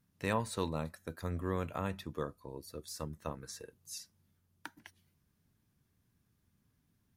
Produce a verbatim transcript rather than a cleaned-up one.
They also lack the congruent eye tubercles of some thomisids.